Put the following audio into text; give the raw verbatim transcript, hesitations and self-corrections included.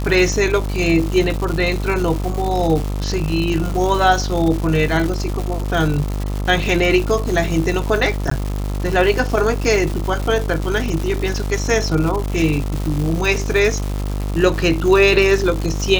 exprese lo que tiene por dentro, no como seguir modas o poner algo así como tan, tan genérico que la gente no conecta. Entonces la única forma en que tú puedas conectar con la gente, yo pienso que es eso, ¿no? Que, que tú muestres lo que tú eres, lo que sientes,